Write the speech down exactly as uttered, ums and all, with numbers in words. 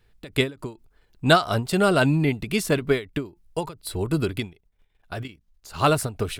ఎట్టకేలకు నా అంచనాలన్నింటికీ సరిపోయేట్టు ఒక చోటు దొరికింది, అది చాలా సంతోషం.